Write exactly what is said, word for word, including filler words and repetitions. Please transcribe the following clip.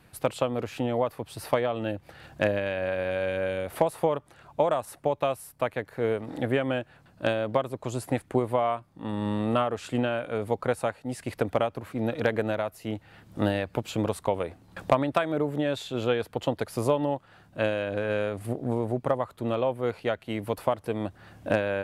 Dostarczamy roślinie łatwo przyswajalny e, fosfor oraz potas, tak jak wiemy, e, bardzo korzystnie wpływa mm, na roślinę w okresach niskich temperatur i regeneracji e, poprzymrozkowej. Pamiętajmy również, że jest początek sezonu e, w, w uprawach tunelowych, jak i w otwartym e,